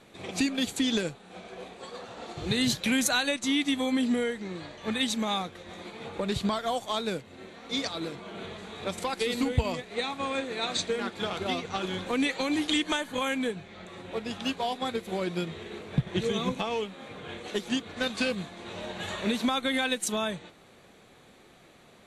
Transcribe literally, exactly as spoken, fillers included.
Ziemlich viele. Und ich grüße alle die, die wo mich mögen. Und ich mag. Und ich mag auch alle. Eh alle. Das fragst du super. Mögen, jawohl, ja stimmt. Ja klar, ja. Die alle. Und ich, und ich liebe meine Freundin. Und ich liebe auch meine Freundin. Ich liebe den Paul. Ich liebe den Tim. Und ich mag euch alle zwei.